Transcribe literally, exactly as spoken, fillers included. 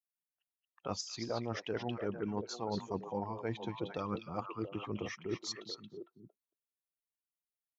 Das Ziel einer Stärkung der Benutzer- und Verbraucherrechte wird damit nachdrücklich unterstützt.